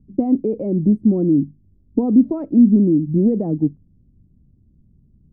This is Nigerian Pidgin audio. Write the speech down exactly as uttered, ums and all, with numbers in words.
ten a m dis morning but before evening di weather go